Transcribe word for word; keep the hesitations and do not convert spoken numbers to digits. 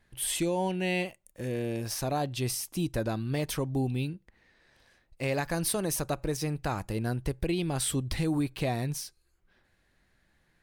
eh, sarà gestita da Metro Boomin e la canzone è stata presentata in anteprima su The Weeknd